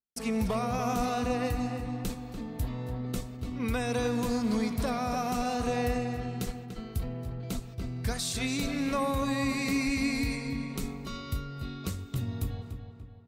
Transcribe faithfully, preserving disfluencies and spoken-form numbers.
Schimbare, mereu în uitare, ca și noi.